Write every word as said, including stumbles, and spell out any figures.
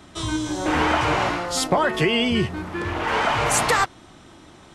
Sparky! Stop!